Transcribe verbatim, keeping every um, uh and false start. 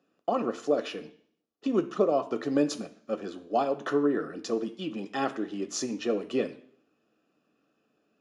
On reflection, he would put off the commencement of his wild career until the evening after he had seen Joe again.